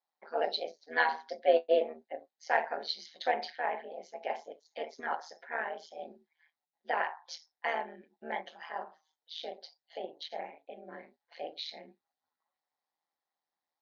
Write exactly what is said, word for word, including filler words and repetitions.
psychologist, and after being a psychologist for twenty-five years, I guess it's it's not surprising that um, mental health should feature in my fiction.